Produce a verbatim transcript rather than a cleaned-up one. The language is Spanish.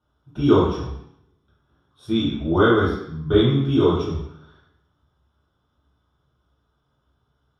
veintiocho. Sí, jueves veintiocho.